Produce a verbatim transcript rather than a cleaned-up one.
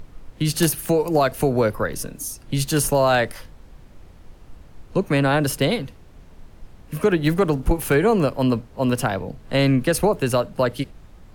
He's just for like for work reasons. He's just like, look, man, I understand. You've got to you've got to put food on the on the on the table, and guess what? There's like you.